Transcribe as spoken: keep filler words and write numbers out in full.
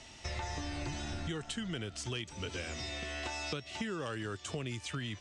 You're two minutes late, madame. But here are your twenty-three